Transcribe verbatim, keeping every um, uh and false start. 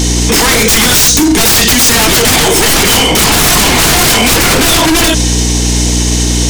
bring it to you stupid shit you say I'm a